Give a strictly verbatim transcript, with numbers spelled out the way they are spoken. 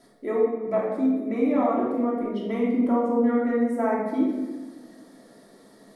Eu daqui meia hora eu tenho atendimento, então eu vou me organizar aqui